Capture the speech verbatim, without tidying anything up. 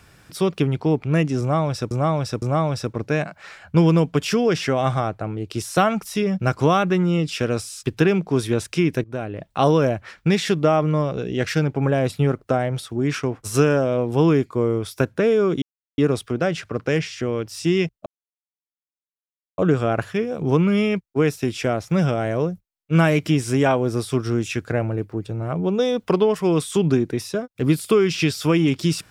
відсотків ніколи б не дізналося, зналося, зналося про те, ну воно почуло, що ага, там якісь санкції накладені через підтримку, зв'язки і так далі. Але нещодавно, якщо не помиляюсь, New York Times вийшов з великою статтею і розповідаючи про те, що ці олігархи, вони весь цей час не гаяли на якісь заяви, засуджуючи Кремль і Путіна, вони продовжували судитися, відстоюючи свої якісь